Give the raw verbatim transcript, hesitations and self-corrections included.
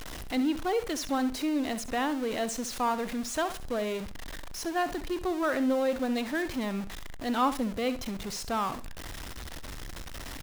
and he played this one tune as badly as his father himself played, so that the people were annoyed when they heard him, and often begged him to stop.